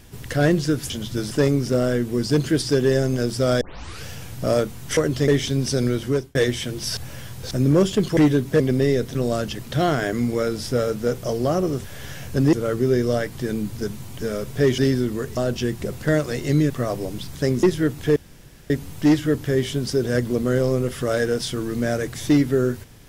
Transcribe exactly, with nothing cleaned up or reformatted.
kinds of the things I was interested in as I uh, shortened patients and was with patients. And the most important thing to me at the technologic time was uh, that a lot of the and these that I really liked in the uh, patients, these were logic, apparently immune problems. Things these were pa these were patients that had glomerulonephritis or rheumatic fever.